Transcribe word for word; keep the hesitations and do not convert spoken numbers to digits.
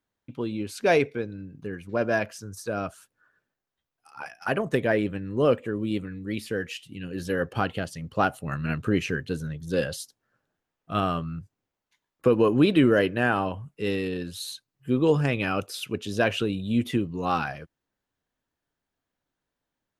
people use Skype and there's WebEx and stuff. I, I don't think I even looked or we even researched, you know, is there a podcasting platform? And I'm pretty sure it doesn't exist. Um, but what we do right now is Google Hangouts, which is actually YouTube Live.